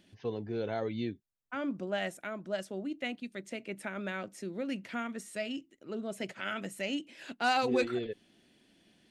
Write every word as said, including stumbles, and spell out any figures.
Feeling good. How are you? I'm blessed. I'm blessed. Well, we thank you for taking time out to really conversate. We're going to say conversate uh, yeah, with yeah.